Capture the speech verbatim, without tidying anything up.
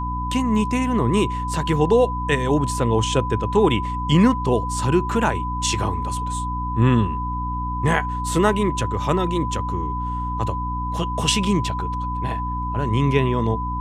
見似ているのに、先ほど、えー、大渕さんがおっしゃってた通り、犬と猿くらい違うんだそうです。うんね、砂巾着、花巾着、あとこ腰巾着とかってね、あれは人間用の